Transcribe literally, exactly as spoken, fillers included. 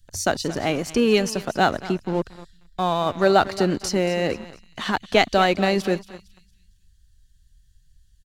such as A S D and stuff like that, that people are reluctant to ha- get diagnosed with